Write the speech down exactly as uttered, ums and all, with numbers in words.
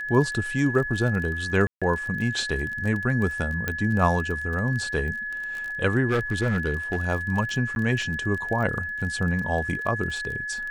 whilst a few representatives therefore from each state may bring with them a due knowledge of their own state, every representative will have much information to acquire concerning all the other states.